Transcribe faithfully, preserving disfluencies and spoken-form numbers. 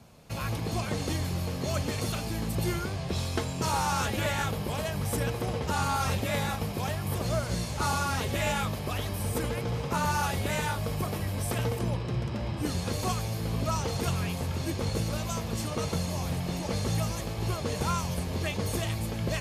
I can find you, oh yeah, something to do. I am, I am resentful. I am, I am so hurt. I am, I am so sick. I am fucking resentful. You have fucked a lot of guys. You can clever, but you're not the boy. Fuck the guy, build a house, make sex.